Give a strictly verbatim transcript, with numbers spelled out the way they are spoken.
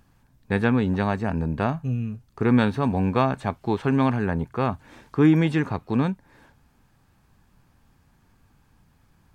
내 잘못 인정하지 않는다. 음. 그러면서 뭔가 자꾸 설명을 하려니까 그 이미지를 갖고는